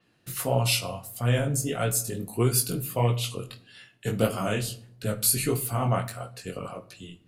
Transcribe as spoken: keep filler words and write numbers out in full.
Die Forscher feiern sie als den größten Fortschritt im Bereich der Psychopharmakatherapie.